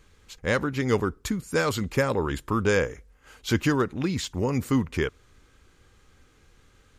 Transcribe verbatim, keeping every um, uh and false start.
averaging over two thousand calories per day. Secure at least one food kit.